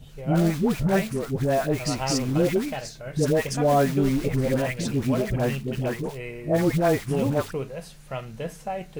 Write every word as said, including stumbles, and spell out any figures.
Here, right? So that's why we go through this from this side to